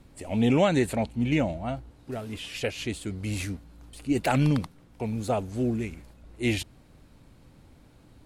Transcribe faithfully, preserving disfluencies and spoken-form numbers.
On est loin des trente millions hein, pour aller chercher ce bijou, ce qui est à nous, qu'on nous a volé. Et